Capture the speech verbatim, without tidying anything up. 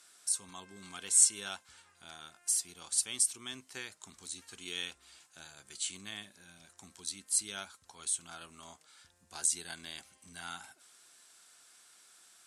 svom albumu Maresija svirao sve instrumente, kompozitor je većine kompozicija koje su naravno bazirane na